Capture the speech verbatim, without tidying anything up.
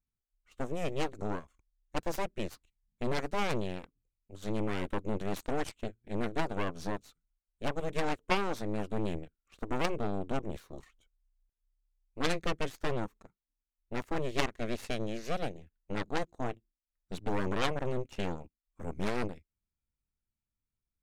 что в ней нет глав. Это записки. Иногда они занимают одну-две строчки, иногда два абзаца. Я буду делать паузы между ними, чтобы вам было удобнее слушать. Маленькая перестановка. На фоне яркой весенней зелени ногой конь с беломраморным телом, румяный.